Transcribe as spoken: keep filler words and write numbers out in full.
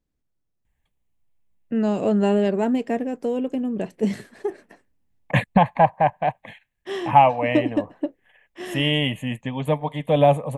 No, onda, de verdad me carga todo lo que nombraste. Ah, bueno. Sí, sí, te gusta un poquito las, o